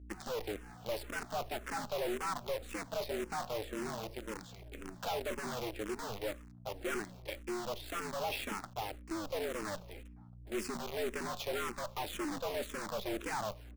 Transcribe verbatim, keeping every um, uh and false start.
L'esperto attaccante lombardo si è presentato ai suoi nuovi tifosi in un caldo pomeriggio di luglio, ovviamente indossando la sciarpa più del venerdì. Visibilmente emozionato, ha subito messo una cosa in chiaro: